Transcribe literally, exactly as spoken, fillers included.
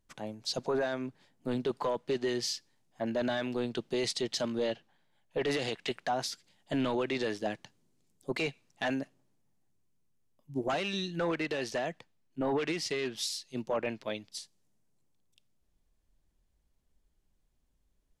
time. Suppose I am going to copy this and then I am going to paste it somewhere. It is a hectic task and nobody does that. Okay, and while nobody does that, nobody saves important points.